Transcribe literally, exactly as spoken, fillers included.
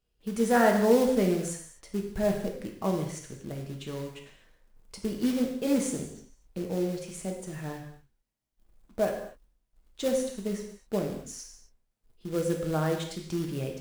He desired of all things to be perfectly honest with Lady George, to be even innocent in all that he said to her. But just for this once, he was obliged to deviate